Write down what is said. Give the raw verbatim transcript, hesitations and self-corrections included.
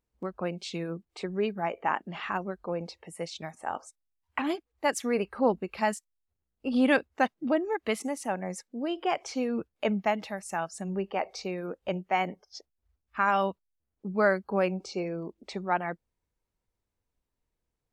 we're going to, to rewrite that and how we're going to position ourselves. And I think that's really cool because, you know, that when we're business owners, we get to invent ourselves and we get to invent how we're going to, to run our